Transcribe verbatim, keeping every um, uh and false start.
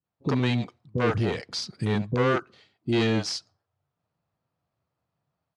welcoming Bert Hicks. And Bert is